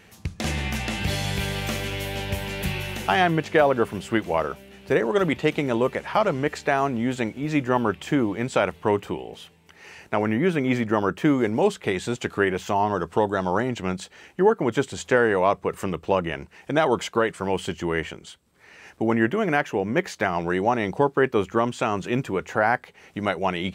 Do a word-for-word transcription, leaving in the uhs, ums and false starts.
Hi, I'm Mitch Gallagher from Sweetwater. Today we're going to be taking a look at how to mix down using EZdrummer two inside of Pro Tools. Now when you're using EZdrummer two, in most cases to create a song or to program arrangements, you're working with just a stereo output from the plugin, and that works great for most situations. But when you're doing an actual mix down where you want to incorporate those drum sounds into a track, you might want to E